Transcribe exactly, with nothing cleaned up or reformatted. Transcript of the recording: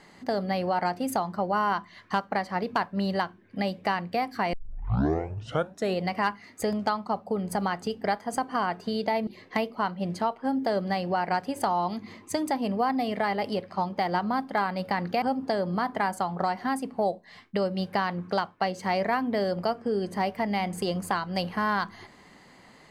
เติมในวาระที่สองค่ะว่าพรรคประชาธิปัตย์มีหลักในการแก้ไขชัดเจนนะคะซึ่งต้องขอบคุณสมาชิกรัฐสภาที่ได้ให้ความเห็นชอบเพิ่มเติมในวาระที่สองซึ่งจะเห็นว่าในรายละเอียดของแต่ละมาตราในการแก้เพิ่มเติมมาตราสองร้อยห้าสิบหกโดยมีการกลับไปใช้ร่างเดิมก็คือใช้คะแนนเสียงสามในห้า